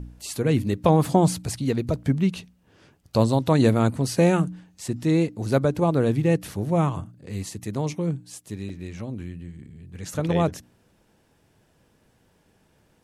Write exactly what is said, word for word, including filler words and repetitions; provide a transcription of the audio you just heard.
artistes-là, ils venaient pas en France parce qu'il n'y avait pas de public. De temps en temps, il y avait un concert, c'était aux abattoirs de la Villette, faut voir. Et c'était dangereux. C'était les, les gens du, du, de l'extrême droite.